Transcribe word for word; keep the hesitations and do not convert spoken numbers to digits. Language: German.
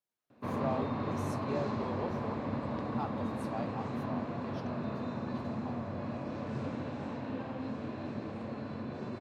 Frau Izquierdo-Rojo hat noch zwei Anfragen gestellt.